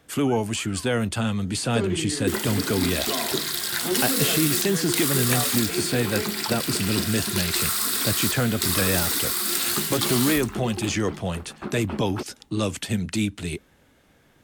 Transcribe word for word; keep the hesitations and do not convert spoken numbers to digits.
flew over, she was there in time, and beside him she said, "Don't go yet." Uh, she since has given an interview to say that that was a bit of myth-making, that she turned up the day after. But the real point is your point. They both loved him deeply.